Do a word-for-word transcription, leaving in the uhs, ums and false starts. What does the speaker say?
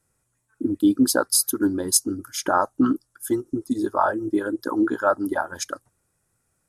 Im Gegensatz zu den meisten Staaten finden diese Wahlen während der ungeraden Jahre statt.